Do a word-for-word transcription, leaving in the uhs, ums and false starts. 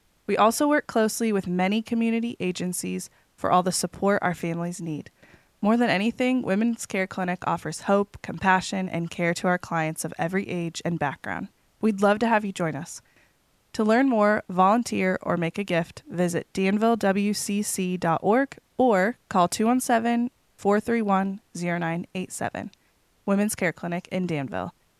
We also work closely with many community agencies for all the support our families need. More than anything, Women's Care Clinic offers hope, compassion, and care to our clients of every age and background. We'd love to have you join us. To learn more, volunteer, or make a gift, visit danville w c c dot org or call two one seven, four three one, zero nine eight seven. Women's Care Clinic in Danville.